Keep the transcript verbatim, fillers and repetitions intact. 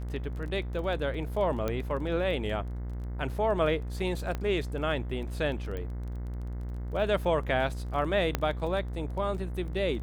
to predict the weather informally for millennia, and formally since at least the nineteenth century. Weather forecasts are made by collecting quantitative data